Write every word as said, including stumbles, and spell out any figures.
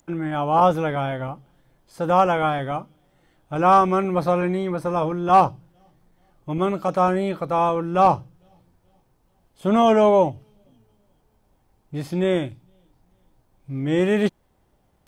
में आवाज़ लगाएगा, सदा लगाएगा, अला मन वसलनी वसलहुल्लाह व मन क़तानी क़ताहुल्लाह। सुनो लोगों, जिसने मेरे